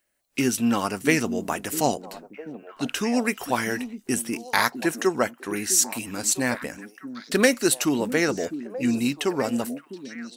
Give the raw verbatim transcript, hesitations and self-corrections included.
is not available by default. The tool required is the Active Directory Schema Snap-in. To make this tool available, you need to run the